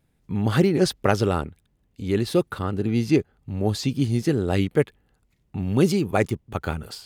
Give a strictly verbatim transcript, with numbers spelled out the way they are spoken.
مہرٮ۪ن ٲس پرزلان ییٚلہ سۄ خاندرٕ وز موسیقی ہنزِ لیہ پیٹھ مٔنزۍ وتہِ پکان ٲس۔